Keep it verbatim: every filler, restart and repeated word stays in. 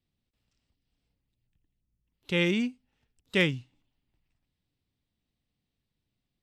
tey tey